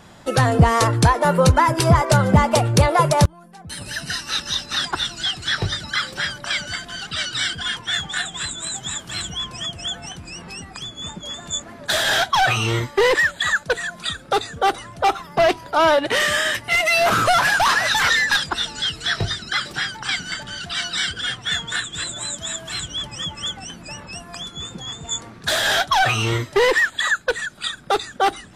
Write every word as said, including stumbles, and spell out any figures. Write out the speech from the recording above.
my god.